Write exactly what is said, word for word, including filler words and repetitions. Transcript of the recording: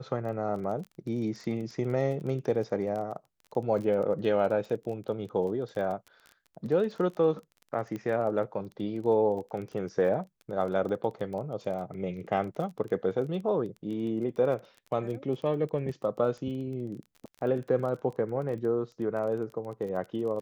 suena nada mal. Y sí, sí me, me interesaría como lle- llevar a ese punto mi hobby. O sea, yo disfruto, así sea hablar contigo o con quien sea, de hablar de Pokémon. O sea, me encanta porque pues es mi hobby. Y literal, cuando Claro. incluso hablo con mis papás y sale el tema de Pokémon, ellos de una vez es como que aquí va